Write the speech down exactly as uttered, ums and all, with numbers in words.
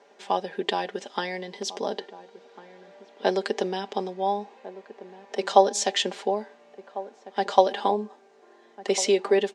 father who died with iron in his blood. I look at the map on the wall. They call it Section four. I call it home. They see a grid of